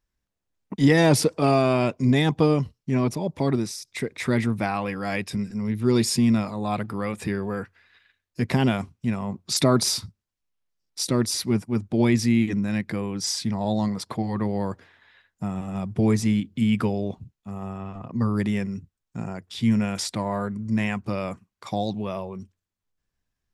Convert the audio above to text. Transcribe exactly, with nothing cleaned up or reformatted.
Yes, uh, Nampa, you know, it's all part of this tre Treasure Valley, right? And and we've really seen a, a lot of growth here where it kind of, you know, starts starts with with Boise and then it goes, you know, all along this corridor, uh, Boise, Eagle, uh, Meridian, uh, Cuna, Star, Nampa, Caldwell, and